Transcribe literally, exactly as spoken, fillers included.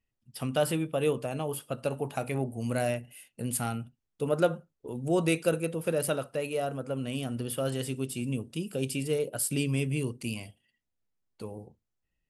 क्षमता से भी परे होता है ना, उस पत्थर को उठा के वो घूम रहा है इंसान। तो मतलब वो देख करके तो फिर ऐसा लगता है कि यार मतलब नहीं, अंधविश्वास जैसी कोई चीज नहीं होती, कई चीजें असली में भी होती हैं। तो